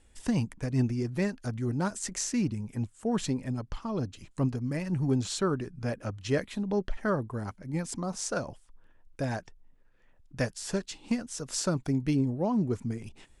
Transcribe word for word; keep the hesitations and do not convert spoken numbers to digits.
Think that in the event of your not succeeding in forcing an apology from the man who inserted that objectionable paragraph against myself, that, that such hints of something being wrong with me